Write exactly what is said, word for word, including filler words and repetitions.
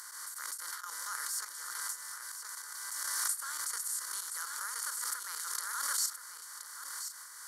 in how water circulates. Scientists need a breadth of information to understand